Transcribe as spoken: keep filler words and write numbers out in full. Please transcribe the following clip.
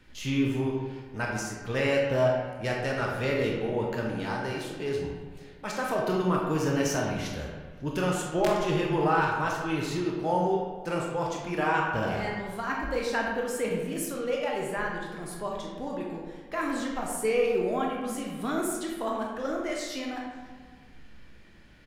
na bicicleta e até na velha e boa caminhada, é isso mesmo. Mas está faltando uma coisa nessa lista: o transporte regular, mais conhecido como transporte pirata. É, no vácuo deixado pelo Serviço Legalizado de Transporte Público, carros de passeio, ônibus e vans de forma clandestina